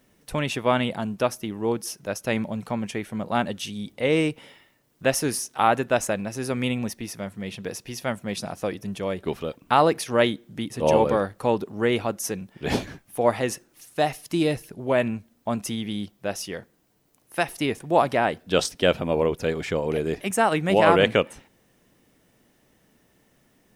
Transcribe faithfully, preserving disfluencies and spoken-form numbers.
Tony Schiavone and Dusty Rhodes, this time on commentary from Atlanta G A. This is, I added this in. This is a meaningless piece of information, but it's a piece of information that I thought you'd enjoy. Go for it. Alex Wright beats a oh, jobber right. called Ray Hudson for his fiftieth win on T V this year. fiftieth. What a guy. Just give him a world title shot already. Exactly. Make what it happen. A record.